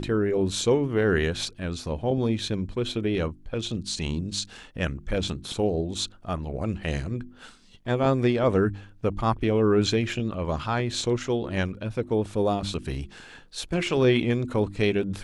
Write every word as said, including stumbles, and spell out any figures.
materials so various as the homely simplicity of peasant scenes and peasant souls on the one hand, and on the other, the popularization of a high social and ethical philosophy, specially inculcated